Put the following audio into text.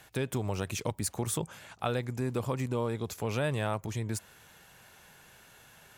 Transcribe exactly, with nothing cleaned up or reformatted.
tytuł, może jakiś opis kursu, ale gdy dochodzi do jego tworzenia, a później dys-